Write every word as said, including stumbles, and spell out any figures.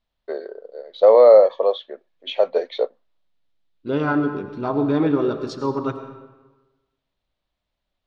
سوا خلاص كده مفيش حد هيكسب. ليه يا عم، بتلعبوا جامد ولا بتسرقوا برضك؟